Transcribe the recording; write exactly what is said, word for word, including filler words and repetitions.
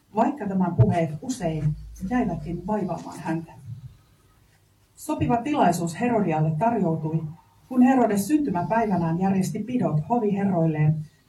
vaikka tämän puheet usein jäivätkin vaivaamaan häntä. Sopiva tilaisuus Herodialle tarjoutui, kun Herodes syntymäpäivänään järjesti pidot hoviherroilleen